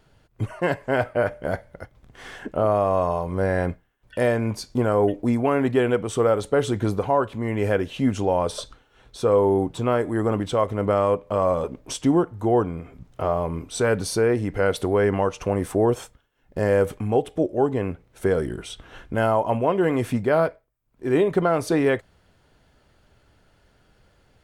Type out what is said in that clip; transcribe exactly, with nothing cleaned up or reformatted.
Oh, man. And, you know, we wanted to get an episode out, especially because the horror community had a huge loss. So tonight we are going to be talking about uh, Stuart Gordon. Um, sad to say, he passed away March twenty-fourth of multiple organ failures. Now, I'm wondering if he got, they didn't come out and say he had